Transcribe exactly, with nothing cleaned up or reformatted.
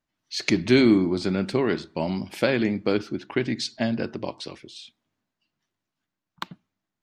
Skidoo was a notorious bomb, failing both with critics and at the box office.